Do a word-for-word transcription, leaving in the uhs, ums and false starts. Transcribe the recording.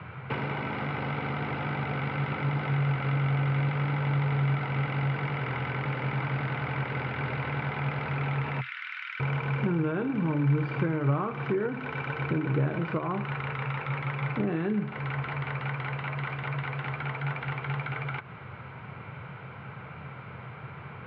And then I'll just turn it off here, turn the gas off, and